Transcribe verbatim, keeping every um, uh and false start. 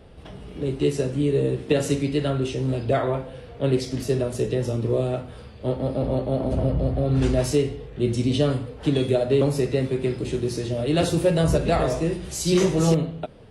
On était, c'est-à-dire persécutés dans le chemin de la da'wah, on l'expulsait dans certains endroits, on, on, on, on, on, on menaçait les dirigeants qui le gardaient. Donc c'était un peu quelque chose de ce genre. Il a souffert dans sa da'wah parce que si nous voulons